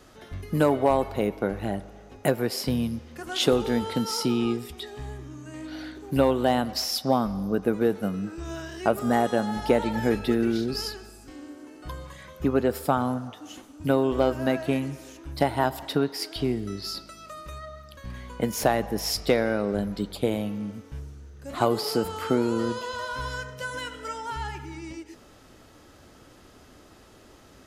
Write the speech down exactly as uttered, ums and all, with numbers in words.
No wallpaper had ever seen children conceived. No lamp swung with the rhythm of Madame getting her dues. You would have found no lovemaking to have to excuse. Inside the sterile and decaying house of prude.